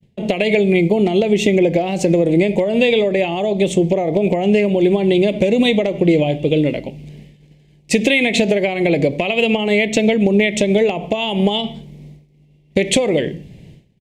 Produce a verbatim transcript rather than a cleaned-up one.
தடைகள் நீக்கும், நல்ல விஷயங்களுக்காக சென்று வருவீங்க. குழந்தைகளுடைய ஆரோக்கியம் சூப்பராக இருக்கும். குழந்தைகள் மூலிமா நீங்கள் பெருமைப்படக்கூடிய வாய்ப்புகள் நடக்கும். சித்திரை நட்சத்திரக்காரங்களுக்கு பலவிதமான ஏற்றங்கள், முன்னேற்றங்கள், அப்பா அம்மா பெற்றோர்கள்